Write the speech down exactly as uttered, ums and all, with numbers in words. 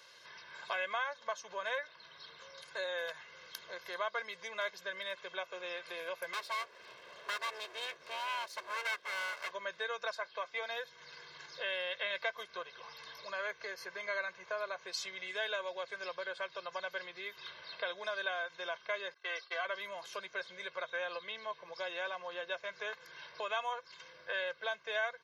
Además va a suponer eh, que va a permitir, una vez que se termine este plazo de, de doce meses, va a permitir que se puedan acometer otras actuaciones eh, en el casco histórico. Una vez que se tenga garantizada la accesibilidad y la evacuación de los barrios altos, nos van a permitir que algunas de, la, de las calles que, que ahora mismo son imprescindibles para acceder a los mismos, como calle Álamo y adyacentes, podamos eh, plantear